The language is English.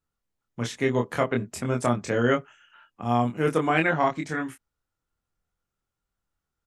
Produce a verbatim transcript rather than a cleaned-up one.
Mushkegowuk Cup in Timmins, Ontario. Um, it was a minor hockey tournament